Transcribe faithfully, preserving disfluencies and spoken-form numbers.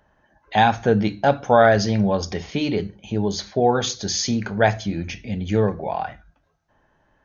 After the uprising was defeated, he was forced to seek refuge in Uruguay.